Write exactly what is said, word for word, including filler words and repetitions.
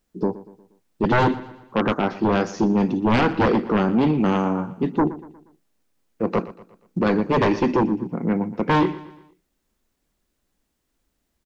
Tuh. Jadi produk aviasinya dia, dia iklanin, nah itu dapat banyaknya dari situ gitu Kak, memang. Tapi